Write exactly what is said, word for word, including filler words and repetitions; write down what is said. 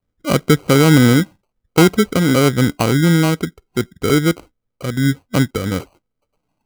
At the ceremony, Otis and Irvin are united with David, Eddie, and Dennis.